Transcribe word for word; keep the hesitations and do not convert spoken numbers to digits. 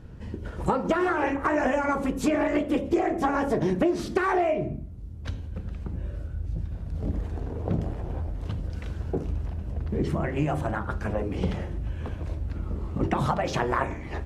Von Jahren alle höheren Offiziere rekrutieren zu lassen, wie Stalin! Ich war nie auf einer Akademie. Und doch habe ich allein